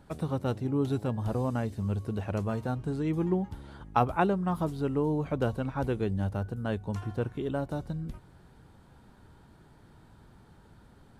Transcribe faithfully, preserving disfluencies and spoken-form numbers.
تخاتاتيلو زتمهرو ناي تمرت دحر بايتان تزيبلو اب عالمنا خبزلو وحداتن حدغنياتاتن ناي كمبيوتر كيلاتاتن